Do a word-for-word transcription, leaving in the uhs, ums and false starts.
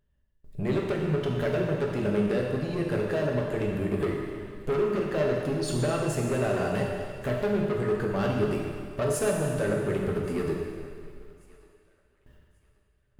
நிலத்தடி மற்றும் கடல் மட்டத்தில் அமைந்த புதிய கற்கால மக்களின் வீடுகள் பெருங்கற்காலத்தில் சுடாத செங்கலாலான கட்டமைப்புகளுக்கு மாறியதை பர்சாமன் தளம் வெளிப்படுத்தியது.